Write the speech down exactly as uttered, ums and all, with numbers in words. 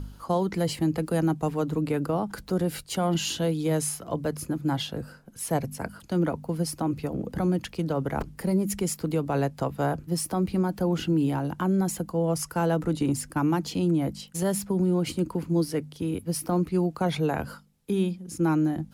Hołd dla świętego Jana Pawła drugiego, który wciąż jest obecny w naszych sercach. W tym roku wystąpią Promyczki Dobra, Krenickie Studio Baletowe, wystąpi Mateusz Mijal, Anna Sokołowska, Ala Brudzińska, Maciej Nieć, Zespół Miłośników Muzyki, wystąpi Łukasz Lech i znany